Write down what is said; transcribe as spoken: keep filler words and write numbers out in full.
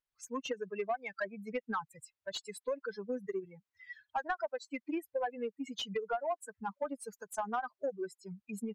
в случае заболевания ковид девятнадцать. Почти столько же выздоровели. Однако почти три с половиной тысячи белгородцев находятся в стационарах области. Из них